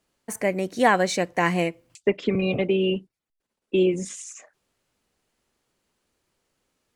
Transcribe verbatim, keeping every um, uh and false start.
करने की आवश्यकता है। The community is